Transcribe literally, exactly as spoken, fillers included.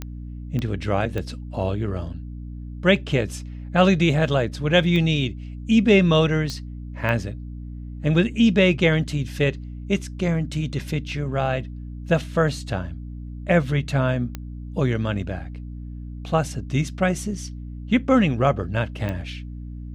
into a drive that's all your own. Brake kits, L E D headlights, whatever you need, eBay Motors has it. And with eBay Guaranteed Fit, it's guaranteed to fit your ride the first time, every time, or your money back. Plus, at these prices, you're burning rubber, not cash.